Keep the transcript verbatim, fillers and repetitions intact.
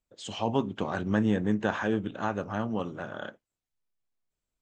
صحابك بتوع ألمانيا إن أنت حابب القعدة معاهم والّا